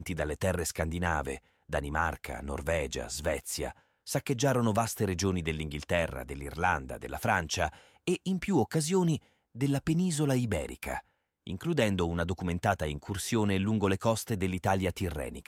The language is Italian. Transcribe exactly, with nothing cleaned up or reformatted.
dalle terre scandinave, Danimarca, Norvegia, Svezia, saccheggiarono vaste regioni dell'Inghilterra, dell'Irlanda, della Francia e in più occasioni della penisola iberica, includendo una documentata incursione lungo le coste dell'Italia tirrenica.